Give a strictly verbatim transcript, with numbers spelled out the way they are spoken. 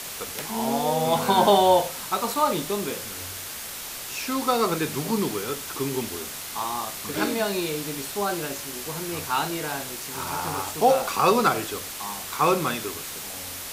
어, 아까 소환이 있던데. 슈가가 근데 누구 누구예요? 그건 뭐예요? 아, 그 한 명이 이름이 수환이라는 친구고 한 명이 가은이라는 친구 같은 거. 슈가. 어, 가은 알죠? 아. 가은 많이 들어봤어요.